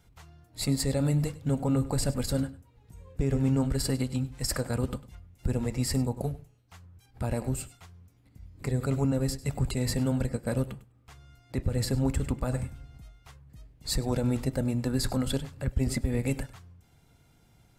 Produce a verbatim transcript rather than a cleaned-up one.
Sinceramente no conozco a esa persona, pero mi nombre Saiyajin es Kakaroto, pero me dicen Goku para Gus. Creo que alguna vez escuché ese nombre, Kakaroto. Te parece mucho a tu padre. Seguramente también debes conocer al príncipe Vegeta.